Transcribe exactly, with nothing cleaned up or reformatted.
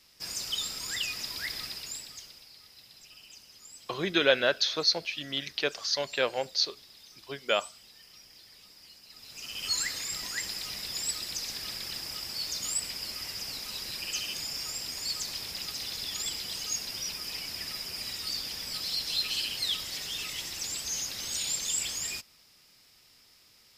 Rue de la Natte, soixante-huit mille quatre cent quarante Brugbach.